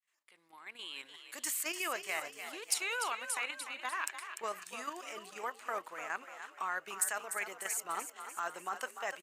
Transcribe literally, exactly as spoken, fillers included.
Good morning. Good to see you again. You too. I'm excited to be back. Well, you and your program are being celebrated this month, uh, the month of February.